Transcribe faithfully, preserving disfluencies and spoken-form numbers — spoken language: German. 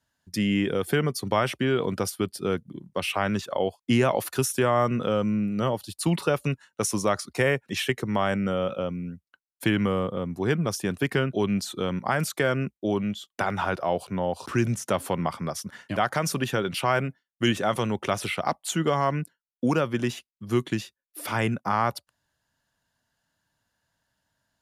Die äh, Filme zum Beispiel, und das wird äh, wahrscheinlich auch eher auf Christian, ähm, ne, auf dich zutreffen, dass du sagst, okay, ich schicke meine ähm, Filme ähm, wohin, dass die entwickeln und ähm, einscannen und dann halt auch noch Prints davon machen lassen. Ja. Da kannst du dich halt entscheiden, will ich einfach nur klassische Abzüge haben oder will ich wirklich Fine Art